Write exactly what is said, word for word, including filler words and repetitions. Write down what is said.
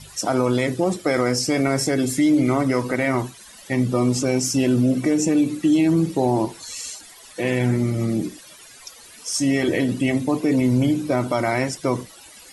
a lo lejos, pero ese no es el fin, ¿no? Yo creo. Entonces, si el buque es el tiempo, eh, si el, el tiempo te limita para esto,